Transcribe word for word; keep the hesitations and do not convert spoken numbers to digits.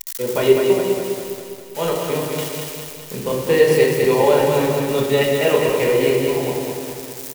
falleció. Bueno, entonces yo no tenía dinero porque